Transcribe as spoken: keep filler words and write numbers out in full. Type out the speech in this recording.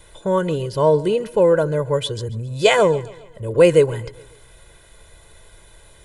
Pawnees all leaned forward on their horses and yelled, and away they went.